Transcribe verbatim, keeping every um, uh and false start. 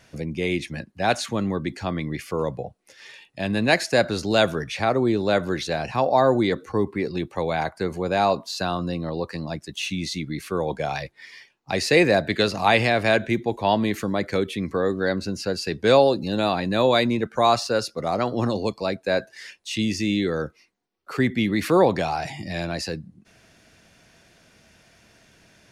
of engagement, that's when we're becoming referable. And the next step is leverage. How do we leverage that? How are we appropriately proactive without sounding or looking like the cheesy referral guy? I say that because I have had people call me for my coaching programs and such, say, Bill, you know, I know I need a process, but I don't want to look like that cheesy or creepy referral guy. And I said,